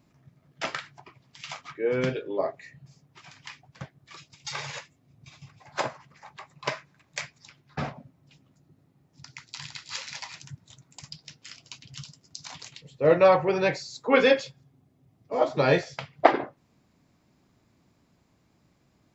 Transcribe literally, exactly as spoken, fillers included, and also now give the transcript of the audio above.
Good luck. We're starting off with an exquisite. Oh, that's nice.